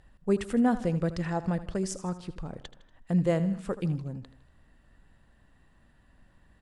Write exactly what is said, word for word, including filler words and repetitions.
wait for nothing but to have my place occupied, and then for England.